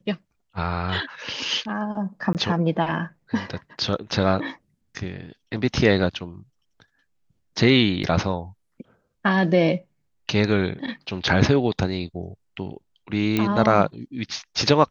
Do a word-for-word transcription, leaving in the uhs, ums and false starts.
아, 아, 저, 감사합니다. 근데 저, 제가 그 엠비티아이가 좀 제이라서 아, 네. 계획을 좀 잘 세우고 다니고 또 우리나라 아, 위- 지정학